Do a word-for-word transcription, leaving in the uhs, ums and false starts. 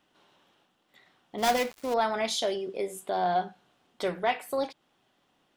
Another tool I want to show you is the direct selection.